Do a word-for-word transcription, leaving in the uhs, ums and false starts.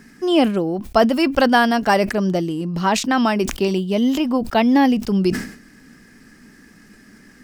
ಸೀನಿಯರ್ರು ಪದವಿ ಪ್ರದಾನ ಕಾರ್ಯಕ್ರಮ್ದಲ್ಲಿ ಭಾಷಣ ಮಾಡಿದ್ ಕೇಳಿ ಎಲ್ರಿಗೂ ಕಣ್ಣಾಲಿ ತುಂಬಿತು.